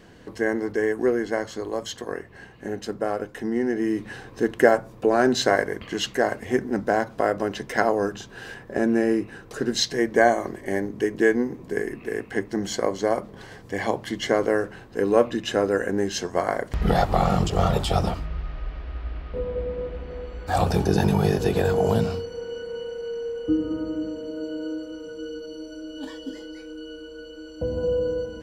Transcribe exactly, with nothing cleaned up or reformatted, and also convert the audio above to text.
At the end of the day, it really is actually a love story, and it's about a community that got blindsided, just got hit in the back by a bunch of cowards, and they could have stayed down, and they didn't. They, they picked themselves up, they helped each other, they loved each other, and they survived. Wrap our arms around each other. I don't think there's any way that they could ever win.